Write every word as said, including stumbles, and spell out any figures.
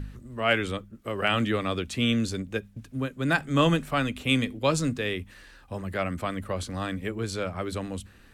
riders around you on other teams, and that when, when that moment finally came, it wasn't a, oh my God, I'm finally crossing line. It was, a, I was almost